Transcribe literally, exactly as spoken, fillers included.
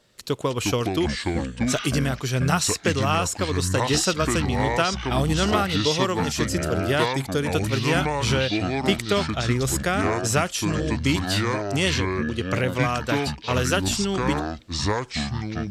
TikToku alebo shortu, sa ideme akože naspäť láskavo dostať desať dvadsať minútam a oni normálne bohorovne všetci tvrdia, tí, ktorí to tvrdia, že TikTok a Reelska začnú byť, nie že bude prevládať, ale začnú byť